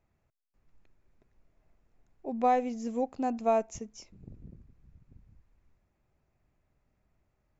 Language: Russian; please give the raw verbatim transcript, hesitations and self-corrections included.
убавить звук на двадцать